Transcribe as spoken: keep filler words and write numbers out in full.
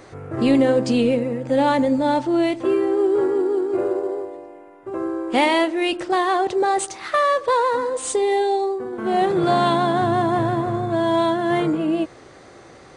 You know, dear, that I'm in love with you. Every cloud must have a silver lining.